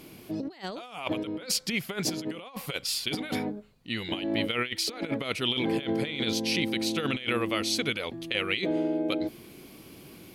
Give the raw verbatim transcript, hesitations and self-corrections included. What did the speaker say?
Well... Ah, but the best defense is a good offense, isn't it? You might be very excited about your little campaign as chief exterminator of our citadel, Carrie, but...